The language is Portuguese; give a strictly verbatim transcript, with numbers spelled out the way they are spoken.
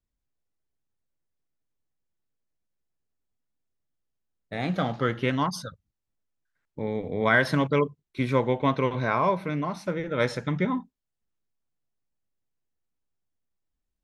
É, então, porque, nossa, o, o Arsenal, pelo que jogou contra o Real, eu falei, nossa vida, vai ser campeão.